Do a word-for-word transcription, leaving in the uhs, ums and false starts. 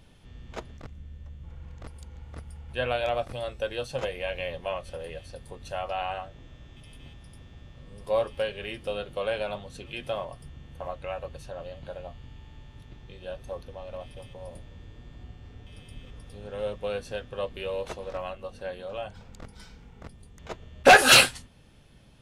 Ya en la grabación anterior se veía que, vamos, se veía, se escuchaba un golpe, grito del colega, la musiquita, vamos, estaba claro que se la habían cargado. Y ya esta última grabación, pues, yo creo que puede ser propio Oso grabándose ahí, hola.